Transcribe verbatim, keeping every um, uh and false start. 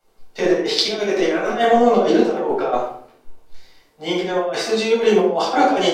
手で引き上げてやらない者がいるだろうか。人間は羊よりもはるかに